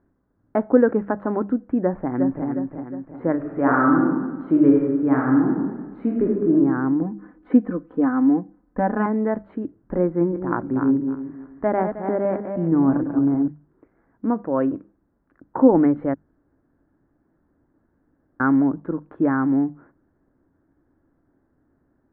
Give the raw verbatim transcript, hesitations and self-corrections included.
È quello che facciamo tutti da sempre. Ci alziamo, ci vestiamo, ci pettiniamo, ci trucchiamo per renderci presentabili, per essere in ordine. Ma poi, come ci alziamo, trucchiamo,